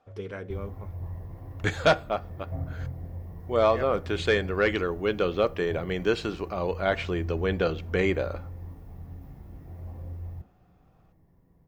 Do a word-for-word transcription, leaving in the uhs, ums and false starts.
update I do. Well, yeah. No, just saying the regular Windows update. I mean, this is uh, actually the Windows beta.